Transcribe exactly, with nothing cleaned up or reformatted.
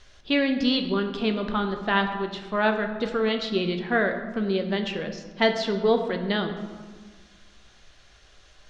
Here indeed one came upon the fact which forever differentiated her from the adventuress. Had Sir Wilfrid known?